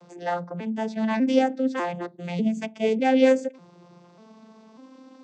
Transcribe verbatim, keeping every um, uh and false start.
La documentación al día, tu salud me dice que ya habías